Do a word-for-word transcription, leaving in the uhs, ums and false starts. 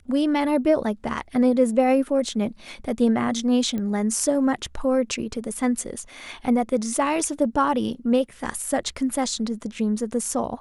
We men are built like that, and it is very fortunate that the imagination lends so much poetry to the senses, and that the desires of the body make thus such concession to the dreams of the soul.